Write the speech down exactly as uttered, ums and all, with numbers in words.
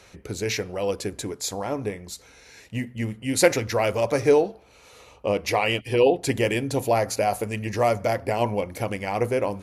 position relative to its surroundings, you you you essentially drive up a hill, a giant hill, to get into Flagstaff, and then you drive back down one coming out of it on